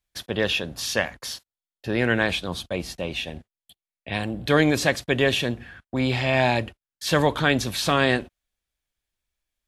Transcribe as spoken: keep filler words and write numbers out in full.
Expedition six to the International Space Station. And during this expedition, we had several kinds of science